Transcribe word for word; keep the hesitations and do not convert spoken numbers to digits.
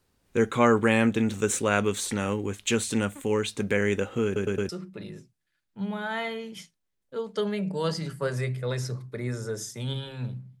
Their car rammed into the slab of snow with just enough force to bury the hood. Surpresa. Mas eu também gosto de fazer aquelas surpresas assim.